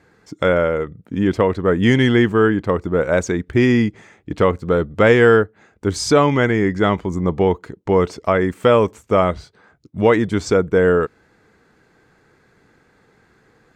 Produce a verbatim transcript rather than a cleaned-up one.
Uh, you talked about Unilever, you talked about S A P, you talked about Bayer. There's so many examples in the book, but I felt that what you just said there